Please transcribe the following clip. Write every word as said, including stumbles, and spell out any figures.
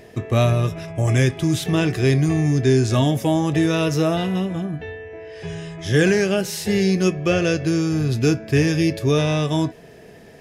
Part, on est tous malgré nous des enfants du hasard. J'ai les racines baladeuses de territoires en